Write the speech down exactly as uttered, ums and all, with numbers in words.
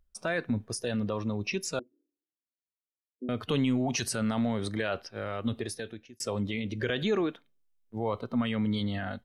ставит, мы постоянно должны учиться. Кто не учится, на мой взгляд, ну, перестает учиться, он деградирует. Вот, это мое мнение.